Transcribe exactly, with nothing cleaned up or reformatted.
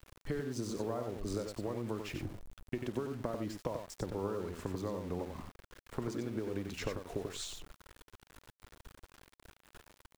Herod's arrival possessed one virtue. It diverted Bobby's thoughts temporarily from his own dilemma, from his inability to chart a course.